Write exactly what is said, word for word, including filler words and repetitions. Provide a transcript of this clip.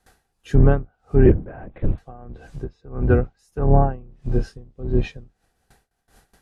Two men hurried back and found the cylinder still lying in the same position.